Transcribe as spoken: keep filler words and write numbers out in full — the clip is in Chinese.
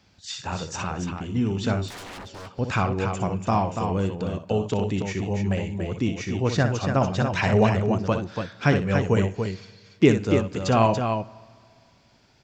其他的差异比，例如像我塔罗传到所谓的欧洲地区或美国地区，或像传到我们像台湾的部分，它有没有会变得比较